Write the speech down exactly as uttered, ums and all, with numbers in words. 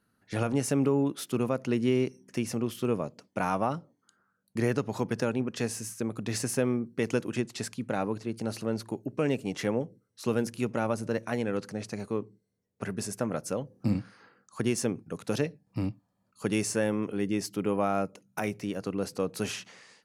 Že hlavně sem jdou studovat lidi, kteří sem jdou studovat práva, kde je to pochopitelný, protože se sem, jako, když se sem pět let učit český právo, který ti na Slovensku úplně k ničemu, slovenského práva se tady ani nedotkneš, tak jako proč by ses tam vracel? Hmm. Chodí sem doktoři, hmm. chodí sem lidi studovat í té a tohle z toho, což